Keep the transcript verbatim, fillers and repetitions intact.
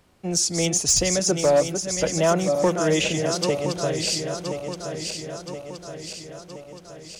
This means the same as above, but now an incorporation has taken place.